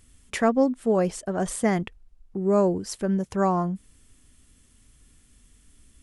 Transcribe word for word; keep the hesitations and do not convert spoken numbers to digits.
troubled voice of assent rose from the throng.